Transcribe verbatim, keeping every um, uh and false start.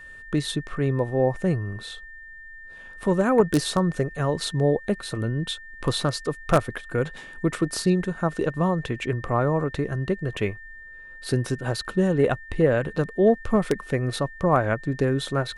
be supreme of all things. For there would be something else more excellent, possessed of perfect good, which would seem to have the advantage in priority and dignity, since it has clearly appeared that all perfect things are prior to those less